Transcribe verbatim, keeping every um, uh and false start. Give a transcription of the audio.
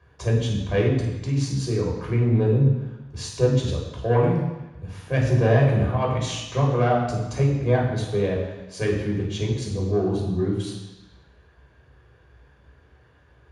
Attention paid to decency or clean linen. The stench is appalling. The fetid air can hardly struggle out to taint the atmosphere, save through the chinks in the walls and roofs.